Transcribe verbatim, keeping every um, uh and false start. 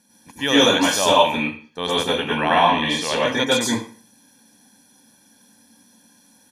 feel that myself and those that have been around me. So I think that's